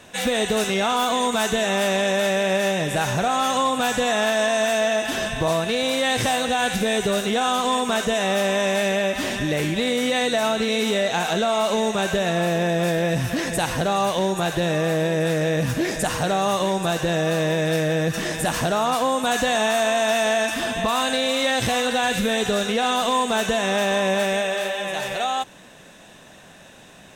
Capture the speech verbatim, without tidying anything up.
به دنیا اومده زهرا اومده بانی خلقت به دنیا اومده لیلی لالی اعلا اومده زهرا اومده زهرا اومده زهرا اومده بانی خلقت به دنیا اومده